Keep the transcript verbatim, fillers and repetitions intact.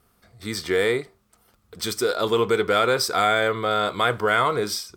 He's Jay. Just a, a little bit about us. I'm uh, my brown is